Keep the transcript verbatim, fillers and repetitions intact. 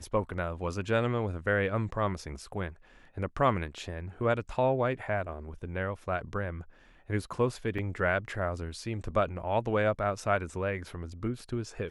spoken of was a gentleman with a very unpromising squint and a prominent chin, who had a tall white hat on with a narrow flat brim, and whose close-fitting drab trousers seemed to button all the way up outside his legs from his boots to his hips.